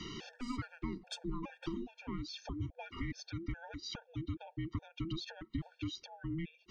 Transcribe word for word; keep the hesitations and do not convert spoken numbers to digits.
apologize for what I wasted there. I certainly did not mean for that to distract you. I just threw me.